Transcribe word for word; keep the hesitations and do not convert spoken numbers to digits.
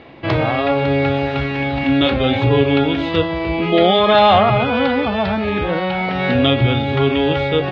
नग झुरूस मोरा नग झुरूस